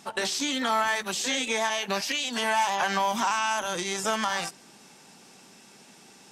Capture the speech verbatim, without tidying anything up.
That she no right, but she get hype, don't treat me right. I know how to ease her mind.